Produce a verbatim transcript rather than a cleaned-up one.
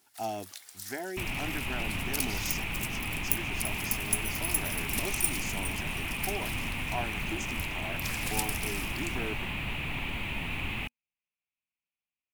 of very underground minimalist singers who consider herself a singer and a songwriter. And most of these songs at their core are an acoustic guitar or a reverb